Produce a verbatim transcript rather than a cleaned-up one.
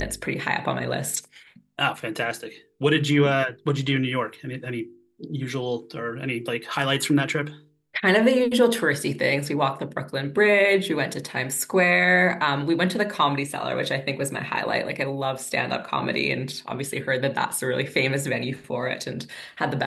It's pretty high up on my list. Oh, fantastic. What did you, uh, what did you do in New York? Any, any usual or any like highlights from that trip? Kind of the usual touristy things. We walked the Brooklyn Bridge. We went to Times Square. Um, we went to the Comedy Cellar, which I think was my highlight. Like I love stand-up comedy and obviously heard that that's a really famous venue for it and had the